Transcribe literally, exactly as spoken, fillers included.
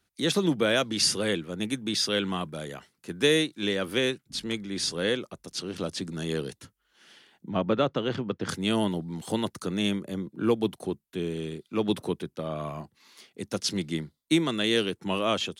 יש לנו בעיה בישראל, ואני אגיד בישראל מה הבעיה. כדי לייבא צמיג לישראל, אתה צריך להציג ניירת. מעבדת הרכב בטכניון או במכון התקנים, הם לא בודקות, לא בודקות את, ה, את הצמיגים. אם הניירת מראה שאת